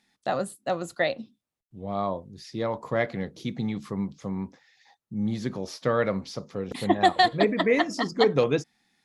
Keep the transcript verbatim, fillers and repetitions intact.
that was, that was great. Wow. The Seattle Kraken are keeping you from, from musical stardom for, for now. maybe, maybe this is good though. This